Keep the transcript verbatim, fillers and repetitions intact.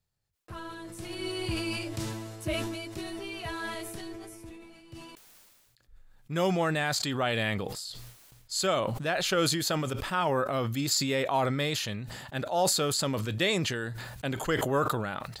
No more nasty right angles. So, that shows you some of the power of V C A automation and also some of the danger and a quick workaround.